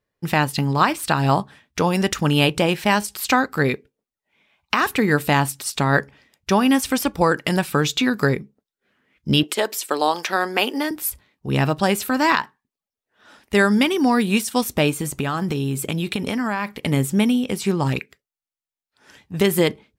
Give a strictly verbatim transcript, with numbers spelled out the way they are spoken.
fasting lifestyle, join the twenty-eight day Fast Start group. After your Fast Start, join us for support in the first year group. Need tips for long-term maintenance? We have a place for that. There are many more useful spaces beyond these, and you can interact in as many as you like. Visit